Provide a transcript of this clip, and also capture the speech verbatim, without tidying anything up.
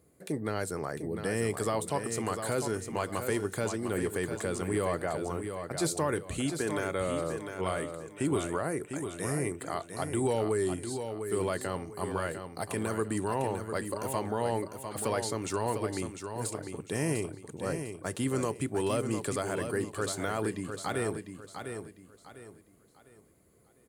recognizing like, well, dang, because I was talking to my cousin, like my favorite cousin, you know, your favorite cousin, we all got one. I just started peeping at, uh, like, he was right. Like, dang, I, I do always feel like I'm I'm right. I can never be wrong. Like, if I'm wrong, I feel like something's wrong with me. It's like, well, dang, like, like even though people love me because I had a great personality, I didn't, I didn't, I didn't.